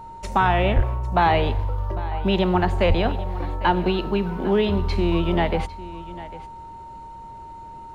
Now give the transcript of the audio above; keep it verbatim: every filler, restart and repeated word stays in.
inspired by Miriam Monasterio, and we, we bring to United States